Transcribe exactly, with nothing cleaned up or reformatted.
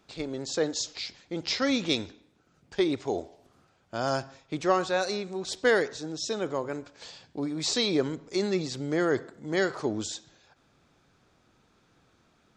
him in a sense tr- intriguing people. Uh, he drives out evil spirits in the synagogue, and we, we see him in these mirac- miracles